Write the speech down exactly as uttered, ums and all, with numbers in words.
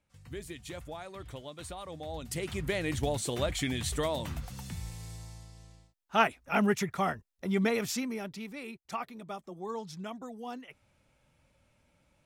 Visit Jeff Weiler Columbus Auto Mall and take advantage while selection is strong. Hi, I'm Richard Karn, and you may have seen me on T V talking about the world's number one...